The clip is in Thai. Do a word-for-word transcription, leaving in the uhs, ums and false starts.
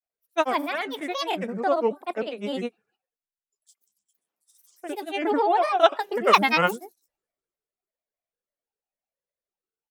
ก่อนหน้านี้คือเห็นตัวปกติดีจะไม่รู้ว่าเป็นแบบนั้น